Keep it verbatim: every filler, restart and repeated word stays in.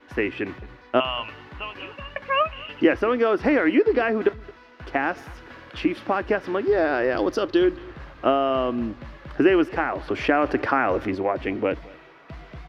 station. Um, someone goes, yeah, someone goes, hey, are you the guy who does casts Chiefs podcast? I'm like, yeah, yeah, what's up, dude? Um, his name was Kyle, so shout out to Kyle if he's watching, but